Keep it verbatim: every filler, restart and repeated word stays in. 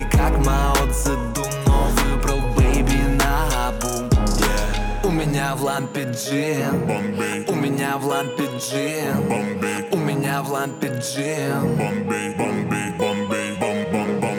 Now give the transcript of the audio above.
Как Мао Цзэдун, но выбрал бэйби наобум. yeah. У меня в лампе джин, Бомбей. У меня в лампе джин, Бомбей. У меня в лампе джин, Бомбей, Бомбей, Бомбей, Бомбей, Бомбей.